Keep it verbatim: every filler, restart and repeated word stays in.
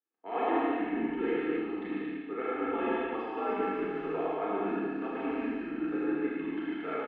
ஆயிரத்தி எண்ணூற்று ஐம்பத்தி ஒன்றில் ரகுபாய் பஸ்தாயி சிறுசபா அல்லது சமய சீர்திருத்த சங்கத்தை தோற்றுவித்தார்.